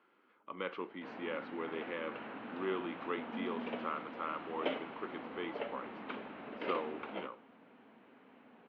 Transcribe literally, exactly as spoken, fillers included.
a Metro P C S where they have really great deals from time to time, or even Crickett's base price. So, you know,